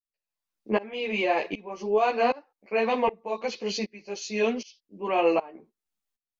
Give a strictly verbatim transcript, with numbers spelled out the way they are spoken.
Namíbia i Botswana reben molt poques precipitacions durant l'any.